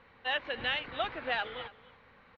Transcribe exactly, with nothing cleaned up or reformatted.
That's a nice look at that.